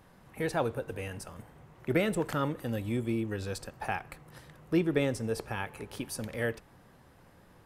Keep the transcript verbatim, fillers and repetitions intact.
Here's how we put the bands on. Your bands will come in the U V resistant pack. Leave your bands in this pack, it keeps them airtight.